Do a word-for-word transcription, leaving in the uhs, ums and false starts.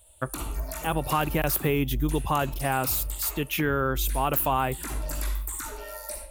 Apple Podcast page, Google Podcasts, Stitcher, Spotify.